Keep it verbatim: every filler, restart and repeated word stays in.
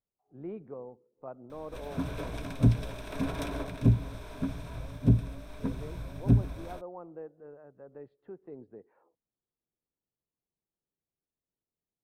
legal, but not all. What was the other one? That, uh, that there's two things there.